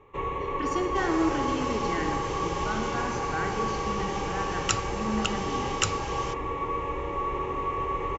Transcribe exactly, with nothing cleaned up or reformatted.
Presenta un relieve llano, con pampas, valles, una quebrada y una llanura.